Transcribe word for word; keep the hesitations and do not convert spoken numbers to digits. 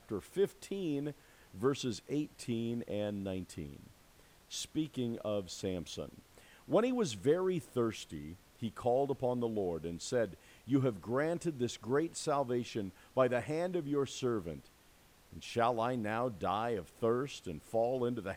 fifteen, verses eighteen and nineteen. Speaking of Samson, when he was very thirsty, he called upon the Lord and said, "You have granted this great salvation by the hand of your servant. And shall I now die of thirst and fall into the